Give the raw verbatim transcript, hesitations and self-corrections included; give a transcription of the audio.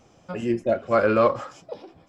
I use that quite a lot.